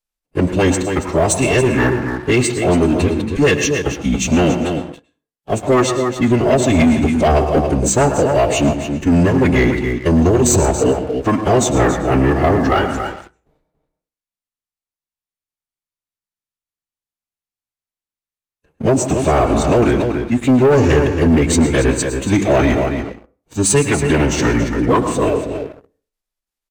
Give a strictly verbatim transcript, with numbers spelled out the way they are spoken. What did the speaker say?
and placed across the editor based on the tipped pitch of each note. Of course, you can also use the File Open Sample option to navigate and load a sample from elsewhere on your hard drive. Once the file is loaded, you can go ahead and make some edits to the audio. For the sake of demonstrating the workflow,